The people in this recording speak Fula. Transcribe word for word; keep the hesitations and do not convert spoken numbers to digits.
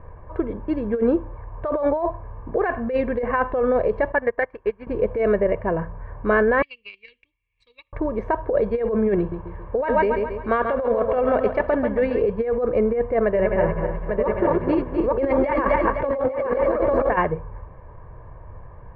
tuɗi ɗiɗi joni toɓo ngo ɓurat ɓeydude ha tolno e capanɗe tati e ɗiɗi e temedere kala ma nange nge yaltu so waktuuji sappo e jeegom yoni wadde ma toɓo ngo tolno e capanɗe joyi e jeegom e nder temedere kala waktuuji ɗi ina jaaha ha toɓo ngo tostade